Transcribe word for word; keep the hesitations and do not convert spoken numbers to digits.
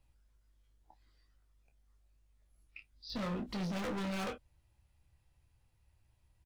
So does that rule out